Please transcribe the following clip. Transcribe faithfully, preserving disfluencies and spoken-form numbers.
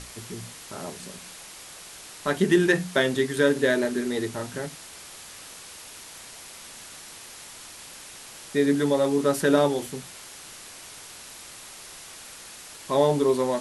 Tamam. Hak edildi. Bence güzel bir değerlendirmeydi kanka. Dedi Bluman'a buradan selam olsun. Tamamdır o zaman.